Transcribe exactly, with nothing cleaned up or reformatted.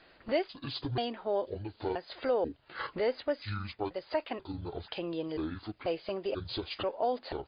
This is the main hall on the first floor. This was used by the second owner of King Yinli for placing the ancestral altar.